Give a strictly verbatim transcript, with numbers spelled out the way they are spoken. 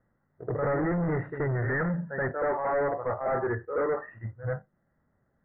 Управленийӗ ӗҫченӗсем сайтта палӑртнӑ адрес тӑрӑх ҫитнӗ.